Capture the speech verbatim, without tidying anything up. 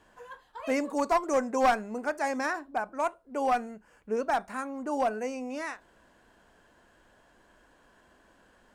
ทีมกูต้องด่วนๆมึงเข้าใจไหมแบบรถด่วนหรือแบบทางด่วนอะไรอย่างเงี้ย